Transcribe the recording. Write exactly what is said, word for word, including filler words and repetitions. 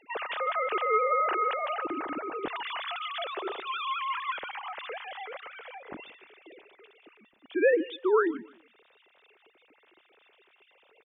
Today's story.